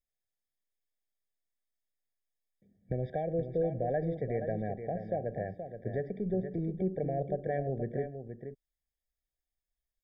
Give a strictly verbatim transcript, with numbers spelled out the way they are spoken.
नमस्कार दोस्तों, बालाजी स्टडी अड्डा में आपका स्वागत है। तो जैसे कि जो टीईटी प्रमाण पत्र है वो वितरित